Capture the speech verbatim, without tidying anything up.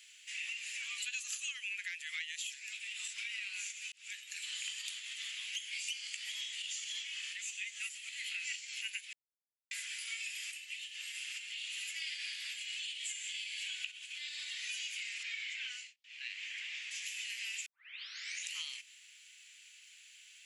这就是荷尔蒙的感觉吧，也许。哎呀，结果哎，你要怎么比赛？